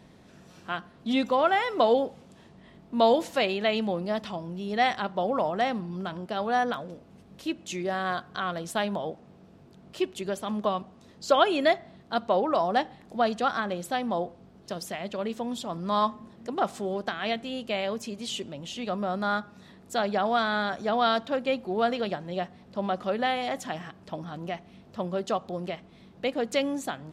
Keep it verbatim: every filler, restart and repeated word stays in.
嚇。如果咧冇冇腓利門嘅同意咧，阿保羅咧唔能夠咧留 keep 住阿阿尼西姆 ，keep 住個心肝。所以咧，阿保羅咧為咗阿尼西姆就寫咗呢封信咯。咁啊附帶一啲嘅好似啲說明書咁樣啦，就有啊有啊推基古啊呢個人嚟嘅，同埋佢咧一齊同行嘅，同佢作伴嘅，俾佢精神